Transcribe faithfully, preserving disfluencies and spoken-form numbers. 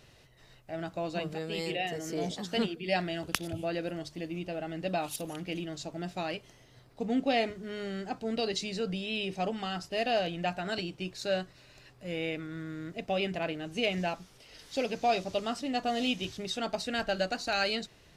È una cosa infattibile, Ovviamente, non, sì. non sostenibile, a meno che tu non voglia avere uno stile di vita veramente basso, ma anche lì non so come fai. Comunque, mh, appunto, ho deciso di fare un master in data analytics e, mh, e poi entrare in azienda. Solo che poi ho fatto il master in data analytics, mi sono appassionata al data science,